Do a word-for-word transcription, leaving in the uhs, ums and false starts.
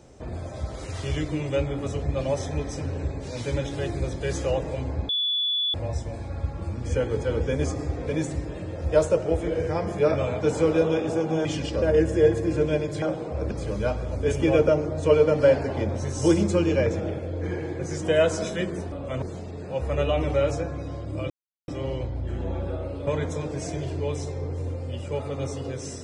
Die Lücken werden wir versuchen dann auszunutzen und dementsprechend das beste Outcome rausholen. Sehr gut, sehr gut. Dennis, Dennis erster Profikampf, ja, genau, ja. Das soll ja nur, ist ja nur der elfte elfte ist ja nur eine Zwischenstation, ja. Es geht ja dann, soll ja dann weitergehen. Wohin soll die Reise gehen? Das ist der erste Schritt auf einer langen Reise. Also Horizont ist ziemlich groß. Ich hoffe, dass ich es